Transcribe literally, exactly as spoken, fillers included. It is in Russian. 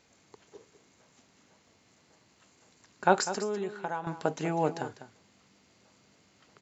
как строили храм патриота